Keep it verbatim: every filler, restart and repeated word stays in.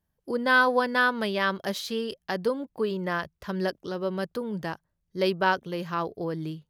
ꯎꯅꯥ ꯋꯥꯅꯥ ꯃꯌꯥꯝ ꯑꯁꯤ ꯑꯗꯨꯝ ꯀꯨꯏꯅ ꯊꯝꯂꯛꯂꯕ ꯃꯇꯨꯡꯗ ꯂꯩꯕꯥꯛ ꯂꯩꯍꯥꯎ ꯑꯣꯜꯂꯤ꯫